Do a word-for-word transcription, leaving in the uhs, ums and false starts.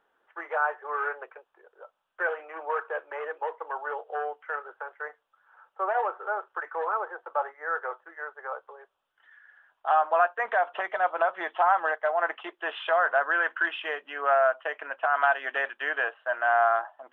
three guys who are in the fairly new work that made it. Most of them are real old, turn of the century. So that was that was pretty cool. That was just about a year ago, two years ago, I believe. Um, well, I think I've taken up enough of your time, Rick. I wanted to keep this short. I really appreciate you uh, taking the time out of your day to do this, and uh, and